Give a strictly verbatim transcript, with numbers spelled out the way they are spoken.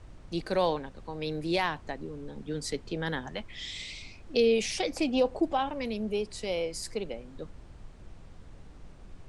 di cronaca, come inviata di un, di un settimanale, e scelsi di occuparmene invece scrivendo.